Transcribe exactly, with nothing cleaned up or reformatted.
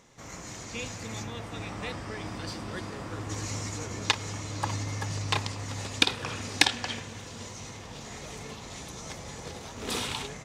King to my motherfucking head break. That's his birthday.